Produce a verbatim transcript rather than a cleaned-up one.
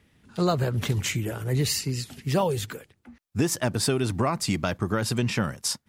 I love having Tim Cheetah on. I just, he's, he's always good. This episode is brought to you by Progressive Insurance.